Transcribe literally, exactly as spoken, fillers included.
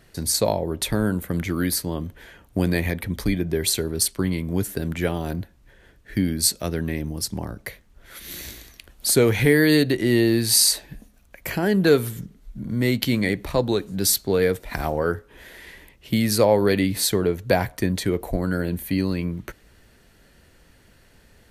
and Saul returned from Jerusalem when they had completed their service, bringing with them John, whose other name was Mark. So Herod is kind of making a public display of power. He's already sort of backed into a corner and feeling